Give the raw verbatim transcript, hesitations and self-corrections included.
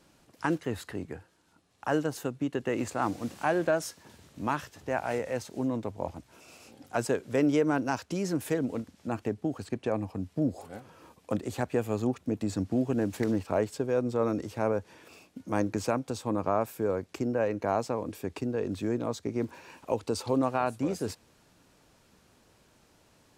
Angriffskriege, all das verbietet der Islam. Und all das macht der I S ununterbrochen. Also wenn jemand nach diesem Film und nach dem Buch, es gibt ja auch noch ein Buch, ja. Und ich habe ja versucht, mit diesem Buch und dem Film nicht reich zu werden, sondern ich habe mein gesamtes Honorar für Kinder in Gaza und für Kinder in Syrien ausgegeben. Auch das Honorar dieses